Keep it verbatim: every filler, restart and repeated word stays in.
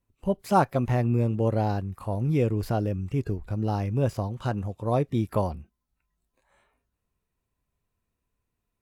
พบซากกำแพงเมืองโบราณของเยรูซาเล็มที่ถูกทำลายเมื่อ สองพันหกร้อย ปีก่อน